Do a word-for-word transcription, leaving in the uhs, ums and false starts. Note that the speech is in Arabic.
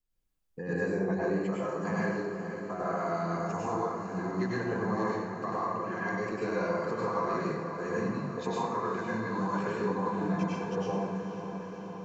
لازم يبقى عليه شوية مهاري. آه، فهو الجبر ان هو يبقى تعرض لحاجات كده بتضغط عليه، فاهمني؟ بس هو قرر الفيلم ان هو يخليه برضه مش شخص.